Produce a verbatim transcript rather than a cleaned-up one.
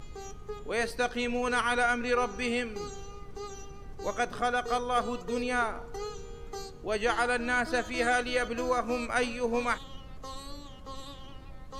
ويستقيمون على أمر ربهم. وقد خلق الله الدنيا وجعل الناس فيها ليبلوهم أيهم